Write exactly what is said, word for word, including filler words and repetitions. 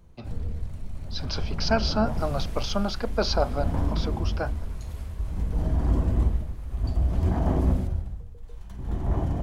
sense fixar-se en les persones que passaven al seu costat.